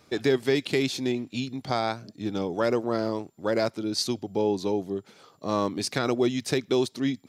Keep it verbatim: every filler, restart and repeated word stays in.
They're vacationing, eating pie, you know, right around, right after the Super Bowl's over. Um, it's kind of where you take those three